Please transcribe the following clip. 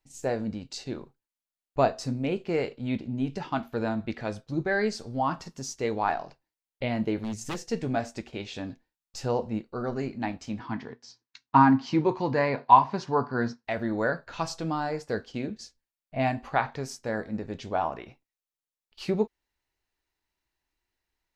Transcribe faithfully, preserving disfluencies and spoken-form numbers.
seventy-two. But to make it, you'd need to hunt for them because blueberries wanted to stay wild, and they resisted domestication till the early nineteen hundreds. On Cubicle Day, office workers everywhere customized their cubes and practiced their individuality. Cubicle